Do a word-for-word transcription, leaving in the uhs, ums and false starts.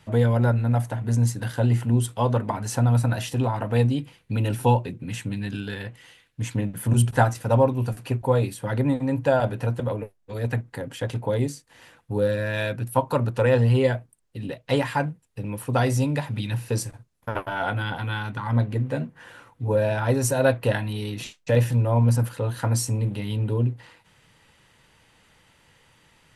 عربية ولا ان انا افتح بيزنس يدخل لي فلوس، اقدر بعد سنة مثلا اشتري العربية دي من الفائض، مش من ال مش من الفلوس بتاعتي. فده برضو تفكير كويس، وعجبني ان انت بترتب اولوياتك بشكل كويس، وبتفكر بالطريقة اللي هي اللي اي حد المفروض عايز ينجح بينفذها. فانا انا دعمك جدا. وعايز اسالك يعني، شايف ان هو مثلا في خلال الخمس سنين الجايين دول